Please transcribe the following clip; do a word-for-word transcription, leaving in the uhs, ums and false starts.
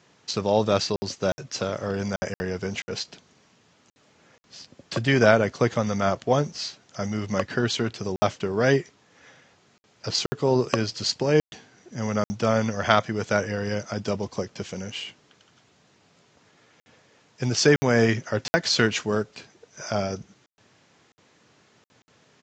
of all vessels that uh, are in that area of interest. To do that, I click on the map once, I move my cursor to the left or right, a circle is displayed, and when I'm done or happy with that area, I double click to finish. In the same way our text search worked, uh,